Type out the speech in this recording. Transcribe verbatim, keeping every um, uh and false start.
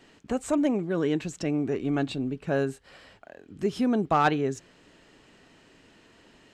That's something really interesting that you mentioned, because the human body is